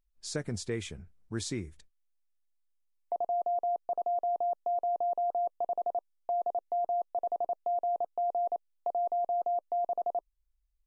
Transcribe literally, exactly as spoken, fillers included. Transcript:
Second station, received.